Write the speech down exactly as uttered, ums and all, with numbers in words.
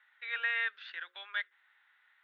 গেলে সেরকম এক